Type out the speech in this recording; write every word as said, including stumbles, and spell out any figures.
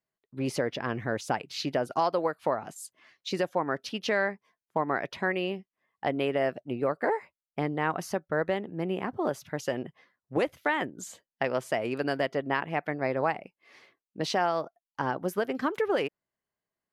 research on her site. She does all the work for us. She's a former teacher, former attorney, a native New Yorker, and now a suburban Minneapolis person with friends, I will say, even though that did not happen right away. Michelle uh, was living comfortably